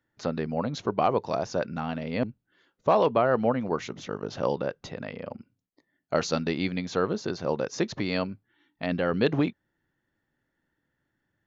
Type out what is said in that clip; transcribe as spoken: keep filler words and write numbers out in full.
Sunday mornings for Bible class at nine a m, followed by our morning worship service held at ten a m Our Sunday evening service is held at six p m, and our midweek